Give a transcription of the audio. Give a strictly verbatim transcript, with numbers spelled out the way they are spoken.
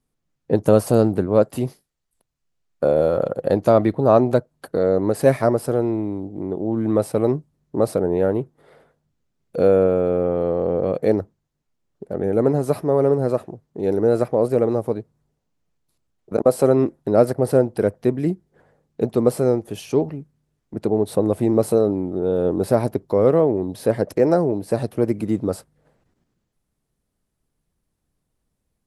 انت مثلا دلوقتي آه انت بيكون عندك آه مساحة مثلا، نقول مثلا مثلا يعني آه هنا، يعني لا منها زحمة ولا منها زحمة، يعني لا منها زحمة قصدي ولا منها فاضية. ده مثلا انا عايزك مثلا ترتب لي، انتوا مثلا في الشغل بتبقوا متصنفين مثلا آه، مساحة القاهرة ومساحة قنا ومساحة ولاد الجديد مثلا.